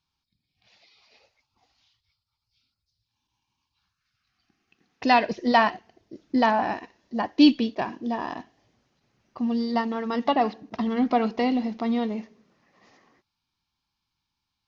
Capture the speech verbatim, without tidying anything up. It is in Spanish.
Claro, es la, la, la típica, la, como la normal para, us- al menos para ustedes los españoles.